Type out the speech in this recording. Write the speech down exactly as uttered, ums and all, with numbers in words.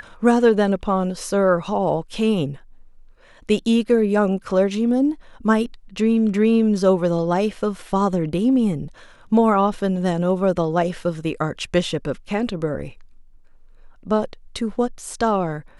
rather than upon Sir Hall Caine. The eager young clergyman might dream dreams over the life of Father Damien more often than over the life of the Archbishop of Canterbury. But to what star